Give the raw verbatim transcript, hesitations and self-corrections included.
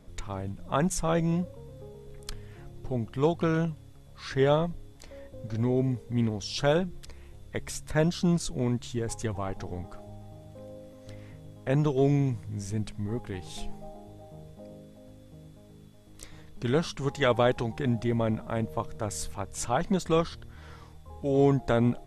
Dateien anzeigen. .local share gnome-shell extensions und hier ist die Erweiterung. Änderungen sind möglich. Gelöscht wird die Erweiterung, indem man einfach das Verzeichnis löscht und dann